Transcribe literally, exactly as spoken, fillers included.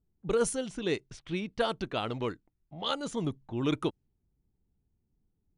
ബ്രസൽസിലെ street art കാണുമ്പോൾ മനസ്സൊന്ന് കുളിർക്കും.